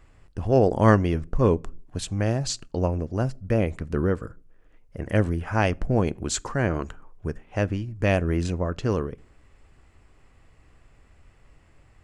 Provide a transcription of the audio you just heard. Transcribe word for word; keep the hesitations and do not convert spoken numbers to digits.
The whole army of Pope was massed along the left bank of the river, and every high point was crowned with heavy batteries of artillery.